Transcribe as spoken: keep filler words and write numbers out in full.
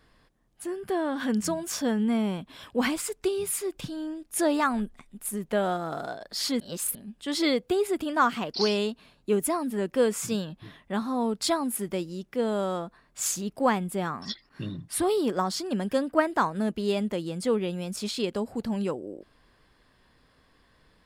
真的很忠诚耶，我还是第一次听这样子的事情，就是第一次听到海龟有这样子的个性，然后这样子的一个习惯这样。嗯，所以老师，你们跟关岛那边的研究人员其实也都互通有无。